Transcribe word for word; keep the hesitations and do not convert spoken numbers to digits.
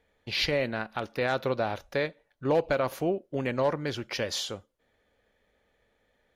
In scena al Teatro d'Arte, l'opera fu un enorme successo.